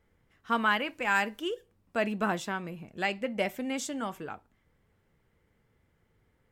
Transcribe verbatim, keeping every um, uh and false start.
हमारे प्यार की परिभाषा में है, like the definition of love.